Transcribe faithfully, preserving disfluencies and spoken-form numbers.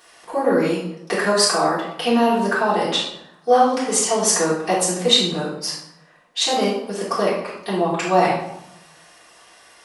Portery, the Coast Guard, came out of the cottage, leveled his telescope at some fishing boats, shut it with a click, and walked away.